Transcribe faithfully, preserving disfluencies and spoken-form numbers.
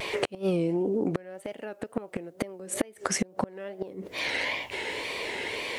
Eh, bueno, hace rato como que no tengo esta discusión con alguien.